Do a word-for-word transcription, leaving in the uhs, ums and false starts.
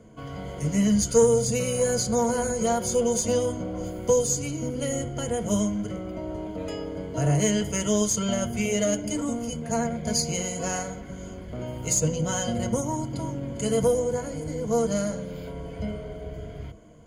En estos días no hay absolución posible para el hombre. Para el feroz la fiera que ruge y canta ciega, ese animal remoto que devora y devora.